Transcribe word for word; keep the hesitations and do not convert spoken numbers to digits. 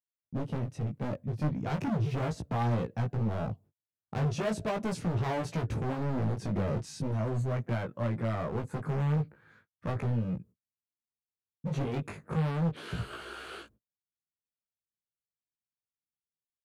We can't take that. Dude, I can just buy it at the mall. I just bought this from Hollister twenty minutes ago. It smells like that, like, uh, what's the cologne? Fucking Jake cologne.